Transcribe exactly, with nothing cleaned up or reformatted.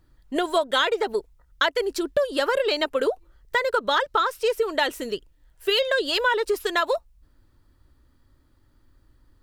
నువ్వో గాడిదవు. అతని చుట్టూ ఎవరూ లేనప్పుడు తనకు బాల్ పాస్ చేసి ఉండాల్సింది. ఫీల్డ్లో ఏం ఆలోచిస్తున్నావు?